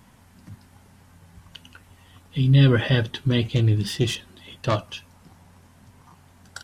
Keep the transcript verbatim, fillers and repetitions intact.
I never have to make any decision, he thought.